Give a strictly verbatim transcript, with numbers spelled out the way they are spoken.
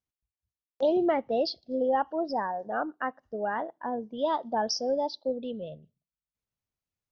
Ell mateix li va posar el nom actual el dia del seu descobriment.